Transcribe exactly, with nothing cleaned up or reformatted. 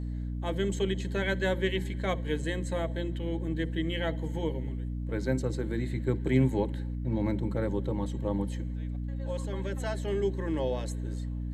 Avem solicitarea de a verifica prezența pentru îndeplinirea quorumului. Prezența se verifică prin vot în momentul în care votăm asupra moțiunii. O să învățați un lucru nou astăzi.